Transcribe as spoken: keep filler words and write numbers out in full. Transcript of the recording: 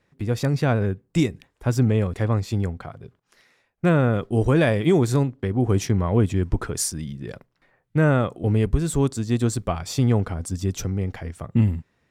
比较乡下的店它是没有开放信用卡的。那我回来，因为我是从北部回去嘛，我也觉得不可思议这样。那我们也不是说直接就是把信用卡直接全面开放，嗯，